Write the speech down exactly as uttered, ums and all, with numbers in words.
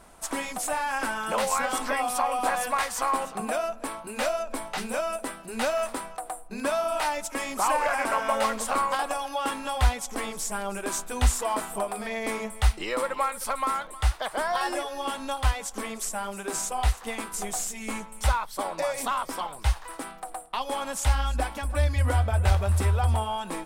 Scream sound. No ice cream sound, that's my sound. No, no, no, no, no ice cream sound. Oh, the number one sound. I don't want no ice cream sound, it is too soft for me. You with the man, some man. I don't want no ice cream sound, it is soft, can't you see? Soft sound, man, hey. Soft sound. I want a sound that can play me rubber dub until I'm on it.